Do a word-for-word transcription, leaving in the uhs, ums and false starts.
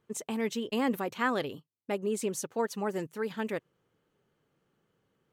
energy, and vitality. Magnesium supports more than three hundred